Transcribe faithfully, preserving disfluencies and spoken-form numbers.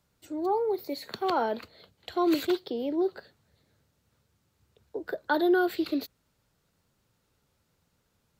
What's wrong with this card? Tom Hickey, look. Look, I don't know if you can.